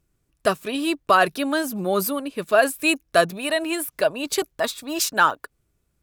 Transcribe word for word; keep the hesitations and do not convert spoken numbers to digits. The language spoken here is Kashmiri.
تفریحی پارکہ منٛز موزون حفاظتی تدبیرن ہنٛز کمی چھےٚ تشویشناک۔